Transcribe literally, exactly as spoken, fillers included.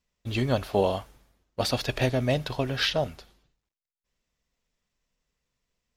den Jüngern vor, was auf der Pergamentrolle stand.